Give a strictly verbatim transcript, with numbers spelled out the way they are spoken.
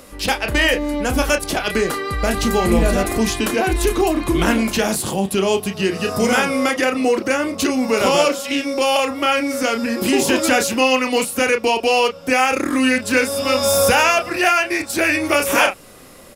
کعبه نه فقط کعبه بلکه بالاتر پشت در چه کار کنم؟ من که از خاطرات گریه پرم، من مگر مردم که او برم؟ کاش این بار من زمین پیش چشمان مستر بابا در روی جسمم. صبر یعنی چه این وسط؟